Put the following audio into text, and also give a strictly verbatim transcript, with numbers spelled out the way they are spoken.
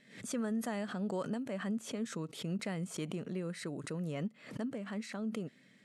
新闻在韩国，南北韩签署停战协定六十五周年，南北韩商定